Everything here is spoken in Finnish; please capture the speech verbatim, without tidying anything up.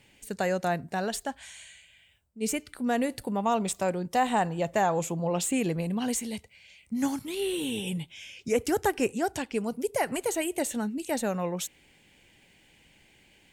tai jotain tällaista. Niin sitten kun mä nyt, kun mä valmistauduin tähän ja tää osui mulla silmiin, niin mä olin silleen, että no niin, että jotakin, jotakin, mutta mitä, mitä sä itse sanot, mikä se on ollut?